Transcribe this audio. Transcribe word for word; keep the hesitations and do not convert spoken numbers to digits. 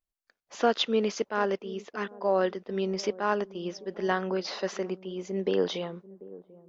Such municipalities are called the municipalities with language facilities in Belgium.